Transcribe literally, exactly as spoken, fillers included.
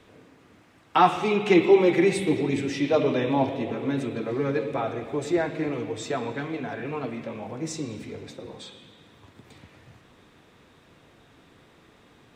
affinché come Cristo fu risuscitato dai morti per mezzo della gloria del Padre, così anche noi possiamo camminare in una vita nuova. Che significa questa cosa?